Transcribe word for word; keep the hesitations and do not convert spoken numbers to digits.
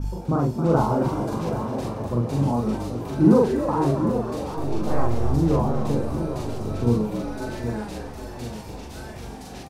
mai curare in qualche modo lo fai New York solo